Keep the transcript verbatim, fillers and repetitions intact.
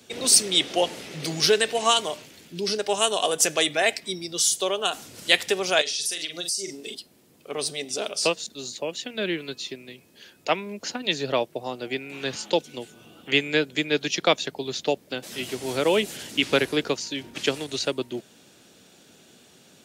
Мінус Міпо. Дуже непогано. Дуже непогано, але це байбек і мінус сторона. Як ти вважаєш, чи це рівноцінний розмін зараз? Зовсім не рівноцінний. Там Ксані зіграв погано, він не стопнув. Він не, він не дочекався, коли стопне його герой, і перекликав, підтягнув до себе дух.